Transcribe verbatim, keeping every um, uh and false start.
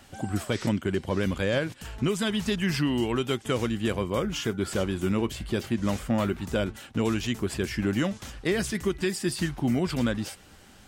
beaucoup plus fréquentes que les problèmes réels. Nos invités du jour, le docteur Olivier Revol, chef de service de neuropsychiatrie de l'enfant à l'hôpital neurologique au C H U de Lyon, et à ses côtés, Cécile Coumeau, journaliste